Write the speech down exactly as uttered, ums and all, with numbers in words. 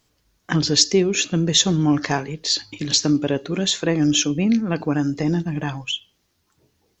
Els estius també són molt càlids i les temperatures freguen sovint la quarantena de graus.